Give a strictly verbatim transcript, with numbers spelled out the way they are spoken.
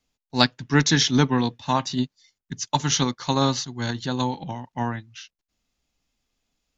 Like the British Liberal Party, its official colours were yellow or orange.